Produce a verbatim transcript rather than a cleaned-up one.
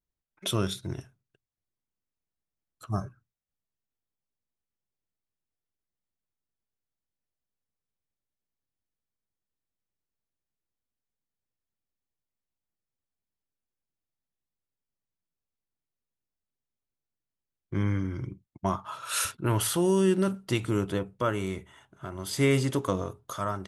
そうですね。はい。うん。まあ、でもそうなってくると、やっぱり、あの、政治とかが絡ん